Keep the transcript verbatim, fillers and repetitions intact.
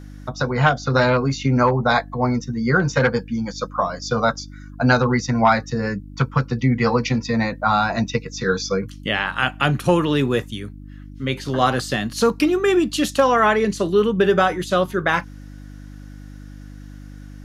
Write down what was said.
that we have, so that at least you know that going into the year instead of it being a surprise. So that's another reason why to to put the due diligence in it uh, and take it seriously. Yeah, I, I'm totally with you. Makes a lot of sense. So can you maybe just tell our audience a little bit about yourself, your background?